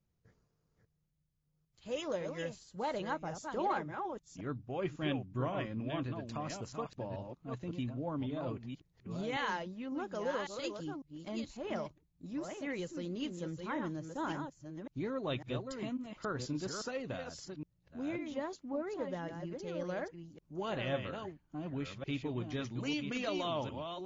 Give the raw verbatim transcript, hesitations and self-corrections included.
Taylor, you're sweating up a storm. Your boyfriend Brian wanted to toss the football. I think he wore me out. Yeah, you look a little shaky and pale. You seriously need some time in the sun. You're like the tenth person to say that. We're just worried about you, Taylor. Whatever. I wish people would just leave me alone.